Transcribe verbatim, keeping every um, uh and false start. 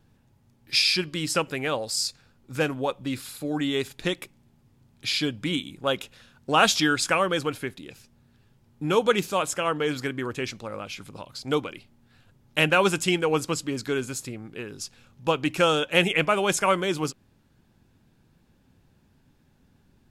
should be something else than what the forty-eighth pick should be. Like, last year, Skylar Mays went fiftieth. Nobody thought Skylar Mays was going to be a rotation player last year for the Hawks. Nobody. And that was a team that wasn't supposed to be as good as this team is. But because, and, he, and by the way, Skylar Mays was